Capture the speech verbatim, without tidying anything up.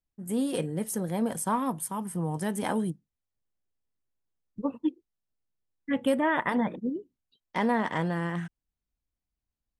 دي اللبس الغامق صعب صعب في المواضيع دي قوي. بصي، كده كده انا ايه، انا انا